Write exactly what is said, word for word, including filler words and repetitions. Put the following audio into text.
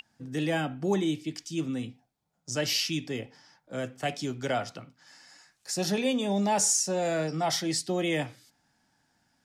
для более эффективной защиты э, таких граждан. К сожалению, у нас э, наша история